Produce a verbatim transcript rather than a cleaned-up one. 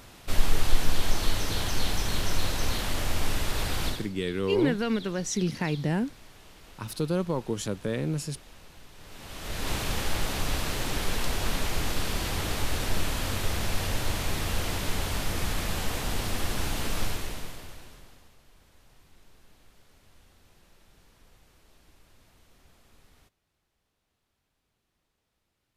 Τριγκερού. Είμαι εδώ με τον Βασίλη Χάιντα. Αυτό τώρα που ακούσατε, να σας...